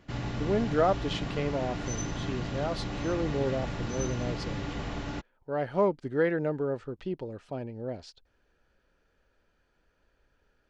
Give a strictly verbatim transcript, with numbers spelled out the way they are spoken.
The wind dropped as she came off, and she is now securely moored off the northern ice edge, where I hope the greater number of her people are finding rest.